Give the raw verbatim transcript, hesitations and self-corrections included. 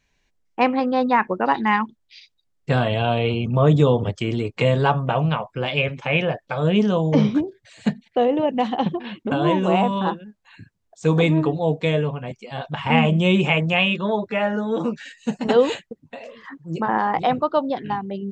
Em hay nghe nhạc của các bạn nào? Trời ơi, mới vô mà chị liệt kê Lâm Bảo Ngọc là em thấy là tới luôn, Tới luôn à? Đúng tới gu của em hả? luôn. Subin cũng ok luôn hồi nãy chị- à, Ừ, Hà Nhi, Hà Nhi cũng ok luôn. đúng. Nh- mà em nh- có công nhận là mình